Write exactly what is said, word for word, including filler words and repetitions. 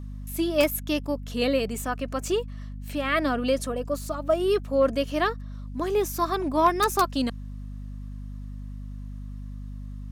सिएसकेको खेल हेरिसकेपछि फ्यानहरूले छोडेको सबै फोहोर देखेर मैले सहन गर्न सकिनँ।